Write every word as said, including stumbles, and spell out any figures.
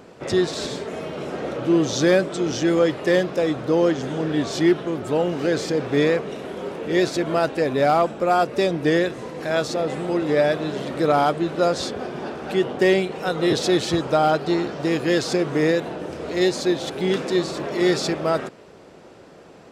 duzentos e oitenta e dois municípios vão receber esse material para atender essas mulheres grávidas que têm a necessidade de receber esses kits, esse material.